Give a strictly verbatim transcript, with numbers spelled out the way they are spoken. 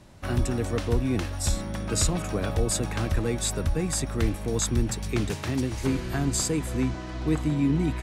and deliverable units. The software also calculates the basic reinforcement independently and safely with the unique